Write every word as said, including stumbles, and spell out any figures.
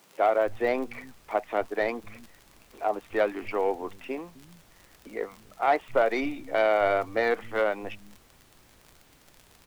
տարածենք, բացատրենք ավստիալ ժողովրդին եւ այս տարի մեր